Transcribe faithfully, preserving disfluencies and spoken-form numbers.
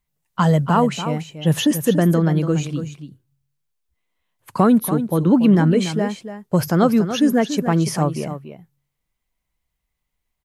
Ale bał się, że wszyscy będą na niego źli. W końcu, po długim namyśle, postanowił przyznać się pani sowie.